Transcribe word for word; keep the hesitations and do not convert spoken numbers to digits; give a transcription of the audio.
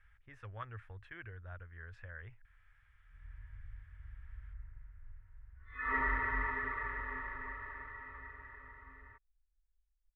He's a wonderful tutor, that of yours, Harry.